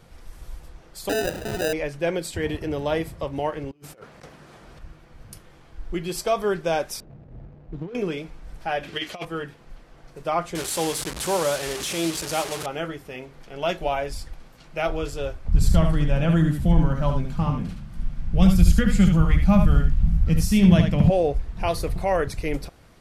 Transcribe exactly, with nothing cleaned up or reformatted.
sola fide as demonstrated in the life of Martin Luther. We discovered that Zwingli had recovered the doctrine of sola scriptura, and it changed his outlook on everything. And likewise, that was a discovery that every reformer held in common. Once the scriptures were recovered, it seemed like the whole house of cards came to